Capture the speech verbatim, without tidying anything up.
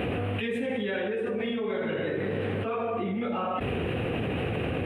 कैसे किया, ये सब नहीं होगा करके, तब आप